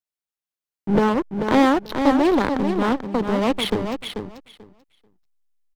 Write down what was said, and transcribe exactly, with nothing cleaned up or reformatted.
No, I asked Pamela and Mark for directions.